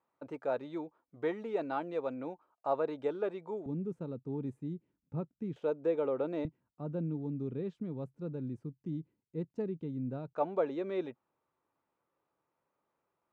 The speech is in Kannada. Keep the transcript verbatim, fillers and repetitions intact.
ಅಧಿಕಾರಿಯು ಬೆಳ್ಳಿಯ ನಾಣ್ಯವನ್ನು ಅವರಿಗೆಲ್ಲರಿಗೂ ಒಂದು ಸಲ ತೋರಿಸಿ ಭಕ್ತಿ ಶ್ರದ್ಧೆಗಳೊಡನೆ ಅದನ್ನು ಒಂದು ರೇಷ್ಮೆ ವಸ್ತ್ರದಲ್ಲಿ ಸುತ್ತಿ ಎಚ್ಚರಿಕೆಯಿಂದ ಕಂಬಳಿಯ ಮೇಲಿಟ್ಟ.